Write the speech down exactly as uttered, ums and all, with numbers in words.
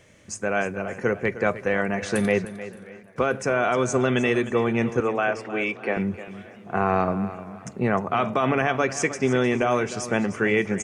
that I that I could have picked up there and actually made. But uh, I was eliminated going into the last week, and um, you know I'm going to have like sixty million dollars to spend in free agency.